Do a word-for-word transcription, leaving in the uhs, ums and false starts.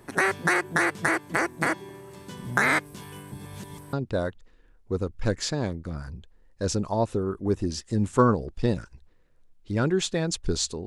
Contact with a Pexan gun as an author with his infernal pen. He understands pistols.